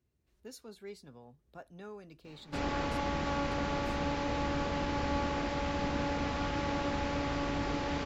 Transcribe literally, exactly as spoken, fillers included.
This was reasonable, but no indications of